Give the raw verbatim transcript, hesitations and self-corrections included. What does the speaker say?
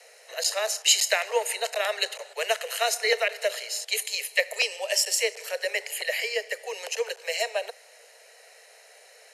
أشخاص باش يستعملوهم في نقل عملتهم ونقل خاص لا يضع لترخيص. كيف كيف تكوين مؤسسات الخدمات الفلاحية تكون من جملة مهام